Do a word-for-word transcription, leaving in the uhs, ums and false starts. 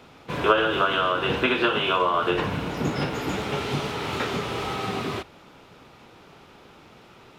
이와요 이와요. 네, 스피커점 이가와. 네.